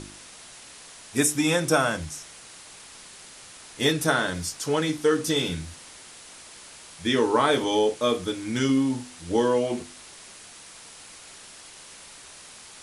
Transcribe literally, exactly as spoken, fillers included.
It's the end times. End times twenty thirteen. The arrival of the new world